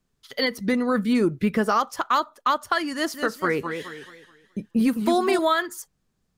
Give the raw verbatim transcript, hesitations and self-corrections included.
and it's been reviewed, because I'll t- I'll I'll tell you this, this for free. free. You fool me once,